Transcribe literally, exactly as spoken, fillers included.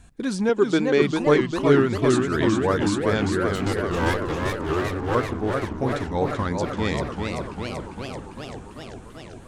It has never been made quite clear in history why the Spaniards were remarkable for pointing all kinds of game.